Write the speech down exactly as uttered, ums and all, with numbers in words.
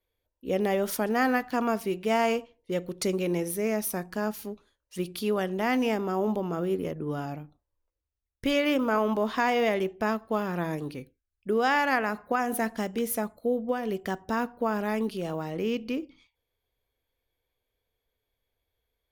yanayofanana kama vigae vya kutengenezea sakafu vikiwa ndani ya maumbo mawili ya duara. Pili, maumbo hayo yalipakwa rangi. Duara la kwanza kabisa kubwa likapakwa rangi ya waridi.